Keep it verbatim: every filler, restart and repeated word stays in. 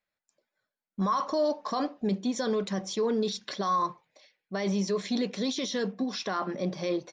Marco kommt mit dieser Notation nicht klar, weil sie so viele griechische Buchstaben enthält.